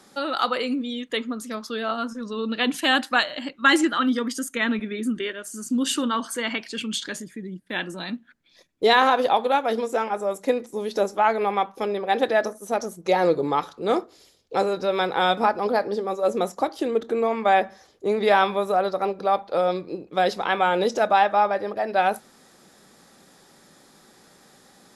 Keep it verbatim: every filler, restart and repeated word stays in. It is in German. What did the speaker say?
Aber irgendwie denkt man sich auch so, ja, so ein Rennpferd, weil, weiß ich jetzt auch nicht, ob ich das gerne gewesen wäre. Es muss schon auch sehr hektisch und stressig für die Pferde sein. Ja, habe ich auch gedacht, weil ich muss sagen, also als Kind, so wie ich das wahrgenommen habe von dem Rennpferd, der hat das, das hat das gerne gemacht, ne? Also der, mein äh, Patenonkel hat mich immer so als Maskottchen mitgenommen, weil irgendwie haben wir so alle dran geglaubt, ähm, weil ich einmal nicht dabei war bei dem Rennen, da ist